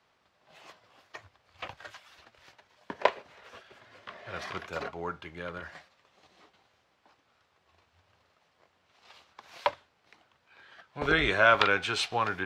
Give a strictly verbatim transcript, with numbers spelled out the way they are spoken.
Gotta put that board together. Well, there you have it. I just wanted to